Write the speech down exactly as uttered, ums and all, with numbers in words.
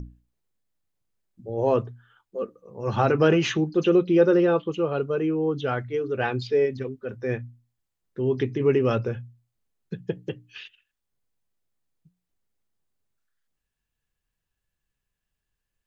बहुत। और, और हर बारी शूट तो चलो किया था, लेकिन आप सोचो हर बारी वो जाके उस रैंप से जंप करते हैं, तो वो कितनी बड़ी बात है।